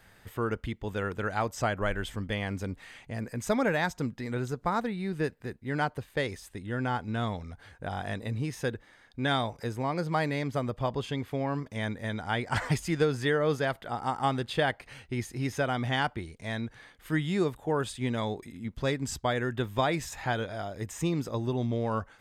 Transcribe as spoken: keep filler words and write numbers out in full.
refer to people that are that are outside writers from bands, and and and someone had asked him, you know, does it bother you that that you're not the face, that you're not known? Uh, and and he said, no, as long as my name's on the publishing form and and I, I see those zeros after uh, on the check, he he said I'm happy. And for you, of course, you know, you played in Spider. Device had uh, it seems a little more